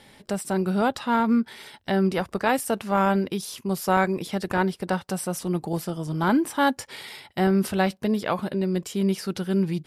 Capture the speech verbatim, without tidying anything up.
das dann gehört haben, ähm, die auch begeistert waren. Ich muss sagen, ich hätte gar nicht gedacht, dass das so eine große Resonanz hat. Ähm, vielleicht bin ich auch in dem Metier nicht so drin wie